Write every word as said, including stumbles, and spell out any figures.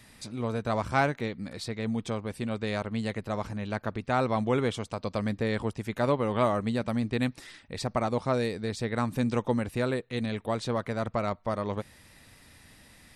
los de trabajar, que sé que hay muchos vecinos de Armilla que trabajan en la capital, van, vuelve, eso está totalmente justificado, pero claro, Armilla también tiene esa paradoja de, de ese gran centro comercial en el cual se va a quedar para, para los vecinos.